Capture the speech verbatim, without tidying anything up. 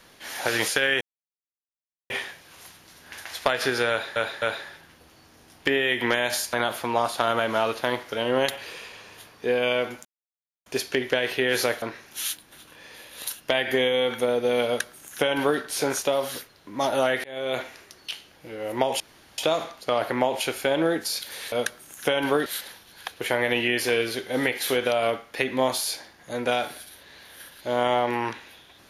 As you can see, this place is a, a, a big mess. Clean up from last time I made my other tank, but anyway, yeah, this big bag here is like a bag of uh, the fern roots and stuff, like uh, uh, mulched up, so like a mulch of fern roots, uh, fern roots, which I'm going to use as a mix with uh, peat moss and that. Um,